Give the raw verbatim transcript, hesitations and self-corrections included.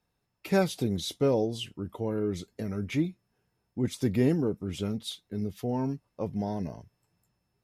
Casting spells requires energy, which the game represents in the form of mana.